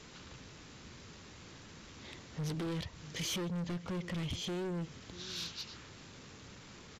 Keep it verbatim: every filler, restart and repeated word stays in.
Сбер, ты сегодня такой красивый.